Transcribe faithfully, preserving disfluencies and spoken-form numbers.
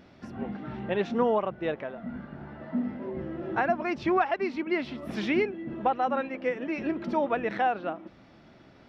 يعني شنو هو الرد ديالك على؟ انا بغيت شي واحد يجيب لي شي تسجيل بهاد الهضره اللي اللي مكتوبه اللي خارجه